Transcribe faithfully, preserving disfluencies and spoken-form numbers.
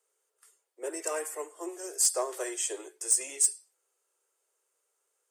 Many died from hunger, starvation, disease,